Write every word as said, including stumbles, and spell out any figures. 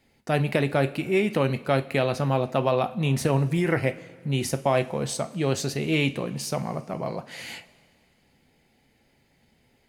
Tai mikäli kaikki ei toimi kaikkialla samalla tavalla, niin se on virhe niissä paikoissa, joissa se ei toimi samalla tavalla.